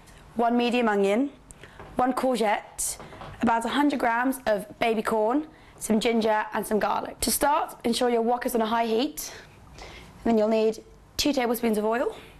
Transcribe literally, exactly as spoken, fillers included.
one medium onion, one courgette, about one hundred grams of baby corn, some ginger and some garlic. To start, ensure your wok is on a high heat. And then you'll need two tablespoons of oil,